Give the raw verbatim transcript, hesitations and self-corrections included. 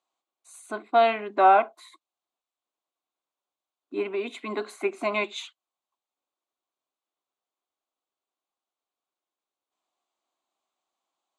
sıfır dört yirmi üç bin dokuz yüz seksen üç.